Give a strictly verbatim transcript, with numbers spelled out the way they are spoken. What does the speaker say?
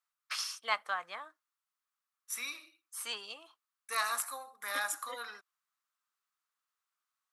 ¿La toalla? ¿Sí? Sí. ¿Te da asco, te da asco el